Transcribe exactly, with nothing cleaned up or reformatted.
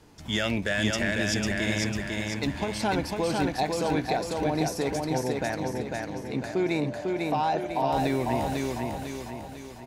Young Bantan is in the game. In, the game. in Punch Time in Explosion X L, we've got twenty-six total battles, including five all-new arenas.